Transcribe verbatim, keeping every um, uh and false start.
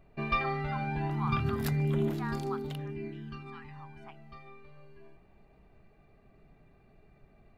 中中華路邊間雲吞麵最好食？